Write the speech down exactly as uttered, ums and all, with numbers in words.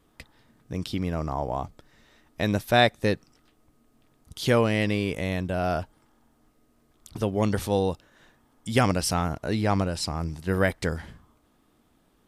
than Kimi no Na wa. And the fact that KyoAni and uh, the wonderful Yamada-san, uh, Yamada-san, the director,